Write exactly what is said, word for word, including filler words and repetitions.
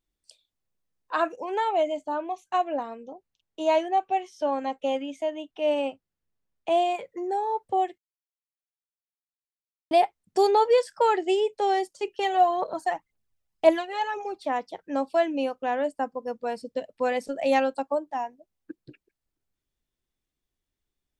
Hab- Una vez estábamos hablando y hay una persona que dice de que eh, no, porque tu novio es gordito, este que lo, o sea, el novio de la muchacha, no fue el mío, claro está, porque por eso, te- por eso ella lo está contando.